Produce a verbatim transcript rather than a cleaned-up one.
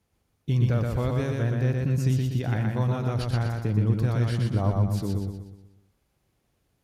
In der Folge wendeten sich die Einwohner der Stadt dem lutherischen Glauben zu.